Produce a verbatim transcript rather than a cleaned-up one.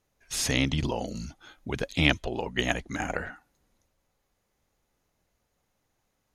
Sandy loam with ample organic matter.